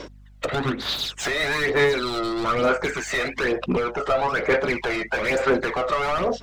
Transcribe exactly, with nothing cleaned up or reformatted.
Sí, sí, sí, la verdad es que se siente. Ahorita estamos de qué, treinta, treinta y cuatro grados.